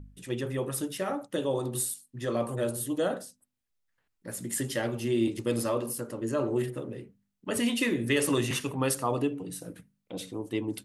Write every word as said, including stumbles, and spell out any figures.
A gente vai de avião para Santiago, pega o ônibus de lá para o resto dos lugares. Mas se bem que Santiago de, de Buenos Aires talvez é longe também. Mas a gente vê essa logística com mais calma depois, sabe? Acho que não tem muito